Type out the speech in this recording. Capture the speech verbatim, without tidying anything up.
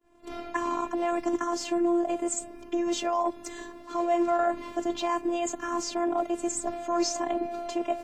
uh, American astronaut, it is usual. However, for the Japanese astronaut, it is the first time to get